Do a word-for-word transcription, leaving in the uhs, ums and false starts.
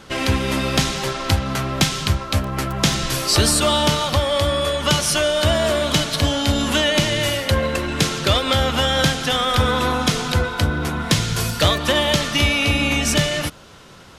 Ce soir on va se retrouver comme à vingt ans quand elle disait